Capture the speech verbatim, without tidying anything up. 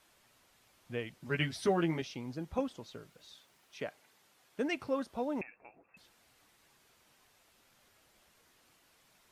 They reduced sorting machines and postal service. Check. Then they closed polling.